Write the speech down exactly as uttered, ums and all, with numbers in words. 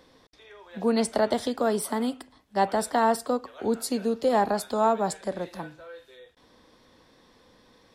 Gune estrategikoa izanik, gatazka askok utzi dute arrastoa bazterrotan.